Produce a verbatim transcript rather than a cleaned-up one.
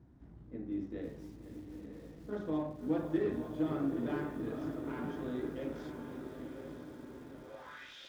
in these days. First of all, what did John the Baptist actually explain?